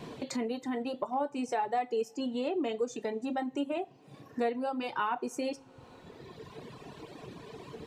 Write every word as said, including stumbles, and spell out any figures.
ठंडी ठंडी बहुत ही ज़्यादा टेस्टी ये मैंगो शिकंजी बनती है। गर्मियों में आप इसे